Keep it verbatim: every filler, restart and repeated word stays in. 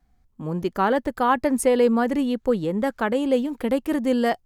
முந்தி காலத்து காட்டன் சேலை மாதிரி இப்போ எந்த கடையிலயும் கிடைக்கறது இல்ல.